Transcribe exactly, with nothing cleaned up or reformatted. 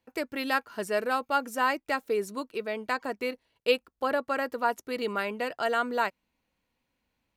सात एप्रिलाक हजर रावपाक जाय त्या फेसबूक इव्हॅन्टाखातीर एक परपरत वाजपी रिमांयडर अलार्म लाय